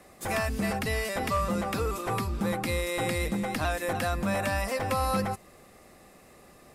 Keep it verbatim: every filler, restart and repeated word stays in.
Gun देबो धूप के हरदम रहबो।